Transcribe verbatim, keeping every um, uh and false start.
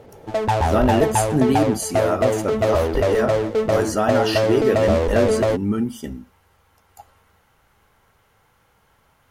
Seine letzten Lebensjahre verbrachte er bei seiner Schwägerin Else in München.